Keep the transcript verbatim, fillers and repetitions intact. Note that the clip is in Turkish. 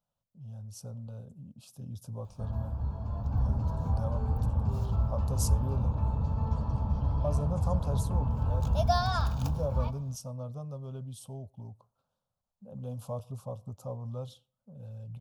Yani seninle işte irtibatlarını e, devam ettiriyorlar. Hatta seviyorlar yani. Bazen de tam tersi oluyor. Eğer iyi davrandığın insanlardan da böyle bir soğukluk, ne bileyim farklı farklı tavırlar e,